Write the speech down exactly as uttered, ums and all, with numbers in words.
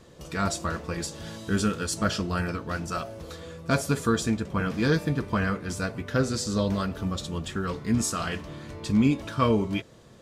gas fireplace, there's a, a special liner that runs up. That's the first thing to point out. The other thing to point out is that because this is all non-combustible material inside, to meet code, we